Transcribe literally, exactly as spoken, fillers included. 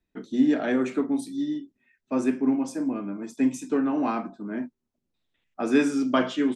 aqui, aí eu acho que eu consegui fazer por uma semana, mas tem que se tornar um hábito, né? Às vezes batia os